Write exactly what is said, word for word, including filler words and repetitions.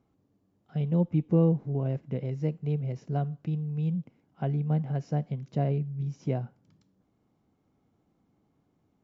I know people who have the exact name as Lam Pin Min Aliman Hassan and Cai Bixia